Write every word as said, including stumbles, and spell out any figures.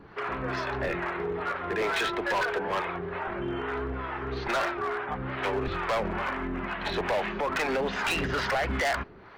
Hey, it ain't just about the money. It's not. You know what it's about? It's about fucking those skeezers like that.